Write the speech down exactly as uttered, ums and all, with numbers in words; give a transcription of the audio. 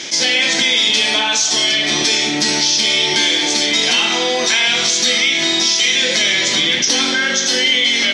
Saves me if I swing a leak. She bends me, I don't have to speak. She defends me, a trucker scream.